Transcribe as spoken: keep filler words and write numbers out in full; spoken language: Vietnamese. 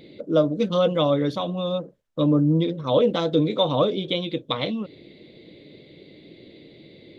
là một cái hên rồi rồi xong ờ, rồi mình như hỏi người ta từng cái câu hỏi y chang như kịch bản.